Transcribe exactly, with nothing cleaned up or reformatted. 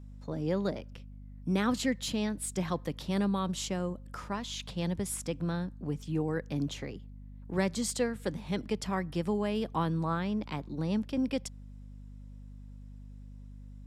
play a lick. Now's your chance to help the Canna Mom Show crush cannabis stigma with your entry. Register for the hemp guitar giveaway online at Lambkin Guitar.